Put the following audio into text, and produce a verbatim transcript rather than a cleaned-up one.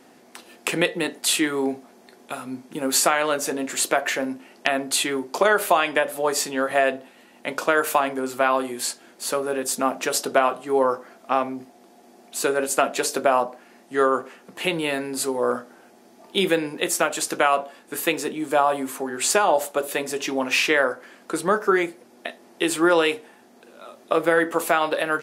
commitment to um, you know, silence and introspection, and to clarifying that voice in your head and clarifying those values, so that it's not just about your um, so that it's not just about your opinions, or even it's not just about the things that you value for yourself, but things that you want to share. Because Mercury is really a very profound energy.